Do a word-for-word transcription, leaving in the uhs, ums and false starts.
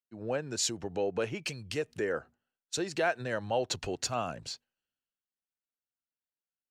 win the Super Bowl, but he can get there. So he's gotten there multiple times.